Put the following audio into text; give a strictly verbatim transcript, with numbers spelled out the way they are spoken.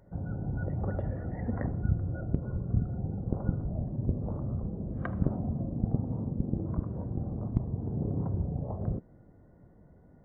Se escucha cerca.